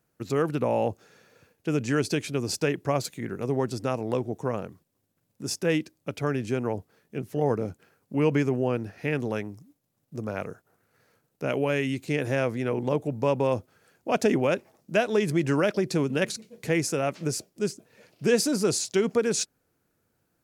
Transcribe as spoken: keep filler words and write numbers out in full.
reserved it all to the jurisdiction of the state prosecutor. In other words, it's not a local crime. The state attorney general in Florida will be the one handling the matter. That way you can't have, you know, local Bubba. Well, I tell you what, that leads me directly to the next case that I've, this, this, this is the stupidest